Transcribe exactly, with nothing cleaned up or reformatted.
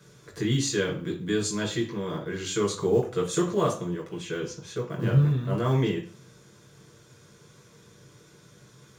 актрисе без значительного режиссерского опыта. Все классно у нее получается, все понятно. Mm-hmm. Она умеет.